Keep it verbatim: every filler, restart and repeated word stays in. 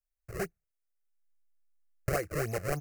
Vậy thì một năm